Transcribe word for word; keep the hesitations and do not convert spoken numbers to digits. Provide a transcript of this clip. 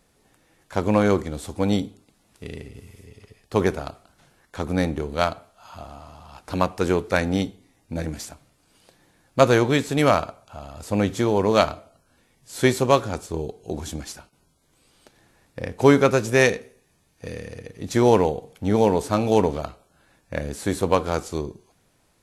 格納容器の底に、えー、溶けた核燃料が溜まった状態になりました。また翌日にはそのいち号炉が水素爆発を起こしました。こういう形でいち号炉、に号炉、さん号炉が水素爆発